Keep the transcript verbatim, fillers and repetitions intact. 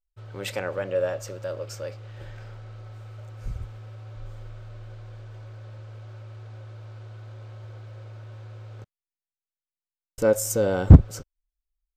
We're just gonna render that, see what that looks like. So that's uh